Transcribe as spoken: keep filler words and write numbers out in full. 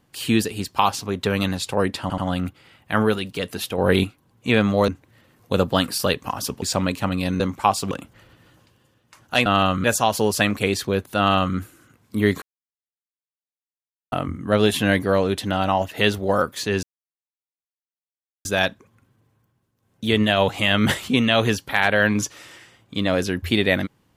cues that he's possibly doing in his storytelling and really get the story even more with a blank slate, possibly somebody coming in then possibly. I, um, that's also the same case with um, your um, Revolutionary Girl Utena and all of his works is, is that you know him, you know his patterns, you know his repeated anime.